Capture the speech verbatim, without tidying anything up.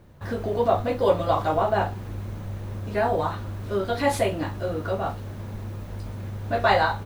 คือกูก็แบบไม่โกรธมึงหรอกแต่ว่าแบบอีกแล้วเหรอวะเออก็แค่เซ็งอ่ะเออก็แบบไม่ไปละ